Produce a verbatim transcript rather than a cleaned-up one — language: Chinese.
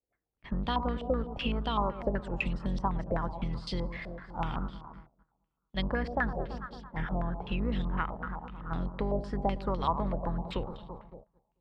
可能大多数贴到这个族群身上的标签是，呃，能歌善舞，然后体育很好，呃，多是在做劳动的工作。